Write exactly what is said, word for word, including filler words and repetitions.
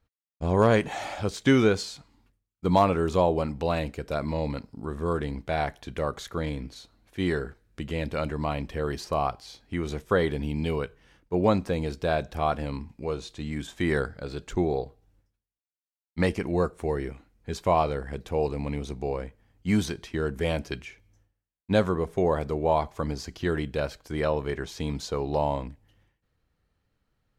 All right, let's do this. The monitors all went blank at that moment, reverting back to dark screens. Fear began to undermine Terry's thoughts. He was afraid and he knew it, but one thing his dad taught him was to use fear as a tool. Make it work for you, his father had told him when he was a boy. Use it to your advantage. Never before had the walk from his security desk to the elevator seemed so long.